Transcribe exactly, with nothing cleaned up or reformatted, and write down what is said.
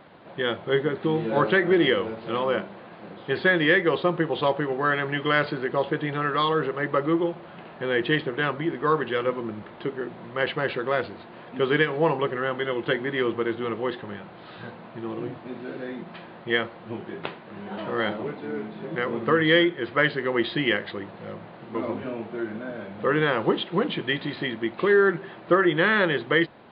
Yeah, that's cool. Yeah. Or take video and all that. In San Diego, some people saw people wearing them new glasses that cost fifteen hundred dollars that made by Google, and they chased them down, beat the garbage out of them, and took their, mash, mash their glasses. Because they didn't want them looking around being able to take videos, but it's doing a voice command. You know what I mean? Is that eight? Yeah. Okay. All right. Now, thirty-eight is basically going to be C, actually. Uh, oh, we're on thirty-nine. thirty-nine. Which, when should D T Cs be cleared? thirty-nine is basically